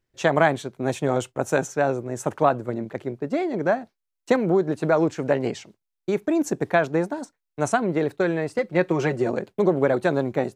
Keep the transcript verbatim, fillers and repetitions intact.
чем раньше ты начнешь процесс, связанный с откладыванием каких-то денег, да, тем будет для тебя лучше в дальнейшем. И, в принципе, каждый из нас, на самом деле, в той или иной степени это уже делает. Ну, грубо говоря, у тебя наверняка есть